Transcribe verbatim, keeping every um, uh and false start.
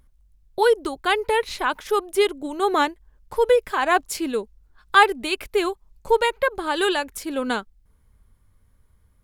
ওই দোকানটার শাকসবজির গুণমান খুবই খারাপ ছিল আর দেখতেও খুব একটা ভালো লাগছিল না।